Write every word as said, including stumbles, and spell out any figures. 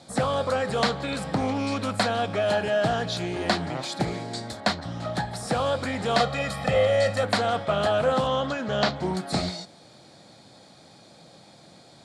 Все пройдет и сбудутся горячие мечты. Все придет и встретятся паромы на пути.